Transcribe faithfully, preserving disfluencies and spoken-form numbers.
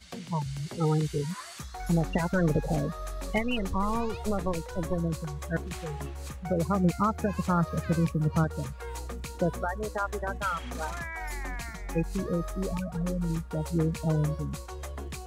um, O M G. I'm a chaperone with a K. Any and all levels of donations are appreciated. They will help me offset the cost of producing the podcast. That's buymeacoffee dot com slash A T H E R I N E W O N G.